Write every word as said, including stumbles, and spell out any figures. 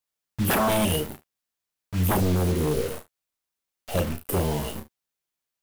Fine. The murderer had gone.